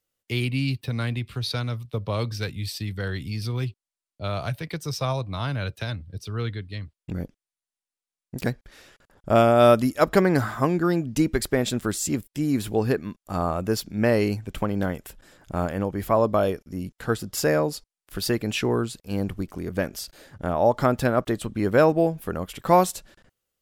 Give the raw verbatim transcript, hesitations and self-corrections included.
eighty to ninety percent of the bugs that you see very easily. Uh, I think it's a solid nine out of ten. It's a really good game. Right. Okay. Uh, the upcoming Hungering Deep expansion for Sea of Thieves will hit uh, this May the twenty-ninth, uh, and it will be followed by the Cursed Sails, Forsaken Shores, and weekly events. Uh, all content updates will be available for no extra cost.